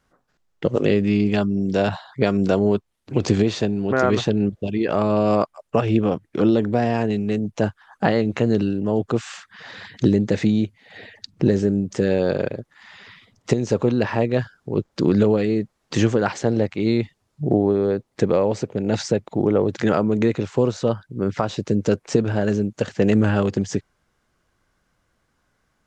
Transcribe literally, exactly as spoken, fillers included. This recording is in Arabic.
الأغنية دي جامدة جامدة موت. موتيفيشن معنى. موتيفيشن بطريقة رهيبة. بيقول لك بقى يعني إن أنت أيا كان الموقف اللي أنت فيه لازم ت... تنسى كل حاجة وت... واللي هو إيه، تشوف الأحسن لك إيه، وتبقى واثق من نفسك. ولو تجي- أما تجيلك الفرصة ما ينفعش انت تسيبها، لازم تغتنمها وتمسك